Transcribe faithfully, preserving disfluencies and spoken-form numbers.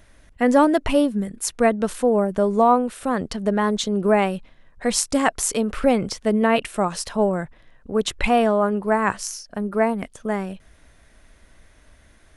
And on the pavement spread before the long front of the mansion grey, her steps imprint the night frost hoar, which pale on grass and granite lay.